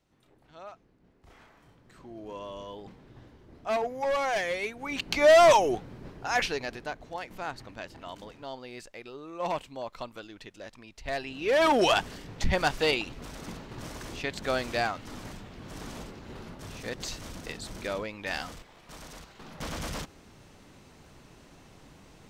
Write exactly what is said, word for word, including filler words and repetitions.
Huh? Cool. Away we go! Actually, I did that quite fast compared to normal. It normally is a lot more convoluted, let me tell you! Timothy! Shit's going down. Shit is going down.